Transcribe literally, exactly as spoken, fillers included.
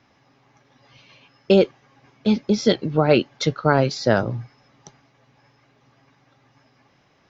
It it isn't right to cry so.